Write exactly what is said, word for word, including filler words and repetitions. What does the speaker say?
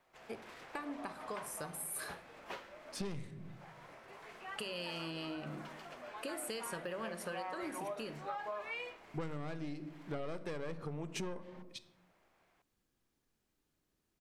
de tantas cosas. Sí. Que... ¿Qué es eso? Pero bueno, sobre todo insistir. Bueno, Ali, la verdad te agradezco mucho.